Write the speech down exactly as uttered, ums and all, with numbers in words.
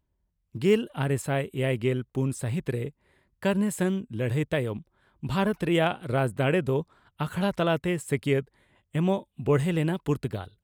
ᱜᱮᱞ ᱟᱨᱮᱥᱟᱭ ᱮᱭᱟᱭᱜᱮᱞ ᱯᱩᱱ ᱥᱟᱹᱦᱤᱛᱨᱮ ᱠᱟᱨᱱᱮᱥᱚᱱ ᱞᱟᱹᱲᱦᱟᱹᱭ ᱛᱟᱭᱚᱢ ᱵᱷᱟᱨᱚᱛ ᱨᱮᱭᱟᱜ ᱨᱟᱡᱽᱫᱟᱲᱮ ᱫᱚ ᱟᱠᱷᱲᱟ ᱛᱟᱞᱟᱛᱮ ᱥᱟᱹᱠᱭᱟᱹᱛ ᱮᱢᱚᱜ ᱵᱚᱲᱦᱮ ᱞᱮᱱᱟ ᱯᱩᱨᱛᱜᱟᱞ ᱾